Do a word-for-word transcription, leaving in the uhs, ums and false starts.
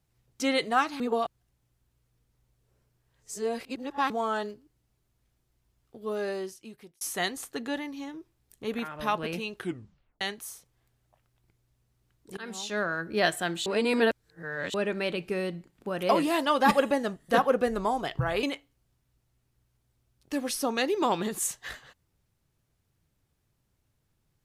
Did it not? We will. One was you could sense the good in him. Maybe Probably. Palpatine could sense. I'm know? sure. Yes, I'm sure. Anyone would have made a good what if. Oh yeah, no, that would have been the that would have been the moment, right? And it, there were so many moments.